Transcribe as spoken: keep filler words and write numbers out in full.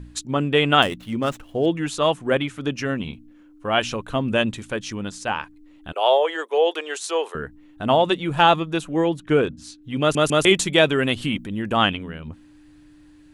Next Monday night you must hold yourself ready for the journey, for I shall come then to fetch you in a sack, and all your gold and your silver, and all that you have of this world's goods, you must, must, must lay together in a heap in your dining room.